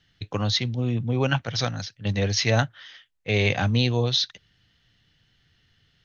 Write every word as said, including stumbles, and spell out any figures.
y conocí muy, muy buenas personas en la universidad, eh, amigos